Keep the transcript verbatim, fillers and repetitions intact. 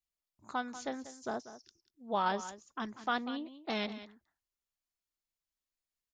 Consensus was unfunny and